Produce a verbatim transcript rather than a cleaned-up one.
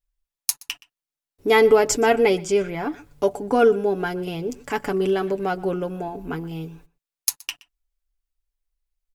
Nyanduat mar Nigeria ok gol mo mang'eny kaka milambo ma golo mo mang'eny.